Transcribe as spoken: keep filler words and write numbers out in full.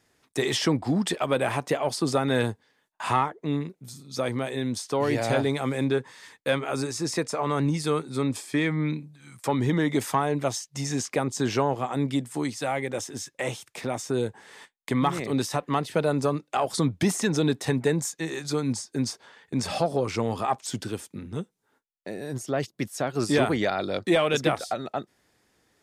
der ist schon gut, aber der hat ja auch so seine Haken, sag ich mal, im Storytelling ja. am Ende. Ähm, also es ist jetzt auch noch nie so, so ein Film vom Himmel gefallen, was dieses ganze Genre angeht, wo ich sage, das ist echt klasse gemacht. Nee. Und es hat manchmal dann so, auch so ein bisschen so eine Tendenz, so ins, ins, ins Horrorgenre abzudriften, ne? Ins leicht bizarre, surreale. Ja, ja oder es das. Gibt an, an